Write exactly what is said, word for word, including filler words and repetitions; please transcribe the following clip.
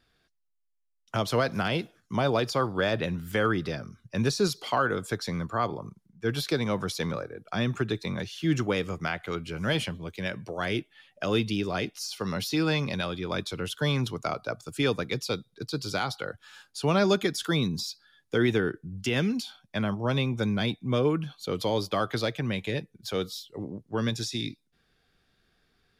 Um, so at night, my lights are red and very dim. And this is part of fixing the problem. They're just getting overstimulated. I am predicting a huge wave of macular degeneration from looking at bright L E D lights from our ceiling and L E D lights at our screens without depth of field. Like it's a, it's a disaster. So when I look at screens, they're either dimmed and I'm running the night mode. So it's all as dark as I can make it. So it's, we're meant to see